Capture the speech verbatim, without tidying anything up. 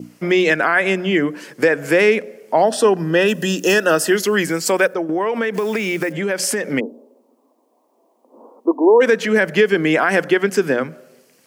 me and I in you, that they also may be in us. Here's the reason, so that the world may believe that you have sent me. The glory that you have given me, I have given to them,